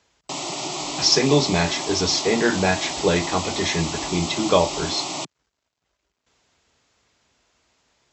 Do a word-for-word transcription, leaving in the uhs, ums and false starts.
A singles match is a standard match play competition between two golfers.